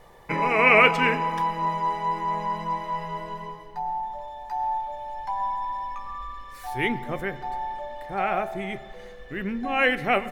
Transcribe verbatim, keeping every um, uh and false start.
Magic. Think of it, Cathy. We might have